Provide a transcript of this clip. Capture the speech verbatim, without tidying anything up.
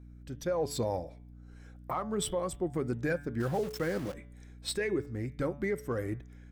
to tell Saul, "I'm responsible for the death of your whole family. Stay with me. Don't be afraid.